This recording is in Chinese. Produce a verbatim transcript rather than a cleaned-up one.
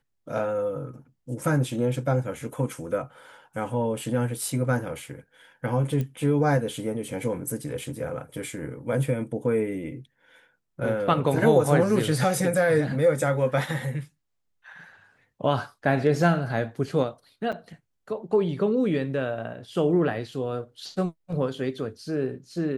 呃，午饭的时间是半个小时扣除的，然后实际上是七个半小时，然后这之外的时间就全是我们自己的时间了，就是完全不会，对，放呃，工后反正我从或者是有入职到现在没有加过班。哇，感觉上还不错。那公公以公务员的收入来说，生活水准是是